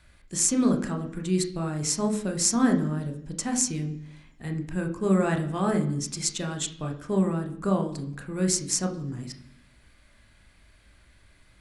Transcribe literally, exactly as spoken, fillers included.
The similar colour produced by sulfocyanide of potassium and perchloride of iron is discharged by chloride of gold and corrosive sublimate.